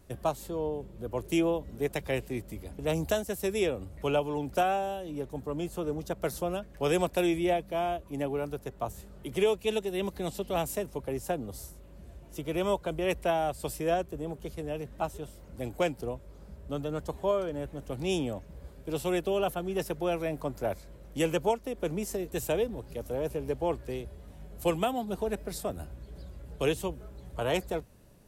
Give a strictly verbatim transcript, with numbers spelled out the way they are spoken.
Espacio deportivo de estas características. Las instancias se dieron por la voluntad y el compromiso de muchas personas. Podemos estar hoy día acá inaugurando este espacio. Y creo que es lo que tenemos que nosotros hacer, focalizarnos. Si queremos cambiar esta sociedad, tenemos que generar espacios de encuentro donde nuestros jóvenes, nuestros niños, pero sobre todo la familia se pueda reencontrar. Y el deporte permite, sabemos que a través del deporte formamos mejores personas. Por eso, para este